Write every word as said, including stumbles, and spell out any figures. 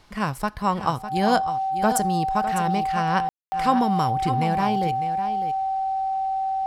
ค่ะฟักทองออกเยอะก็จะมีพ่อค้าแม่ค้าเข้ามาเหมาถึงในไร่เลย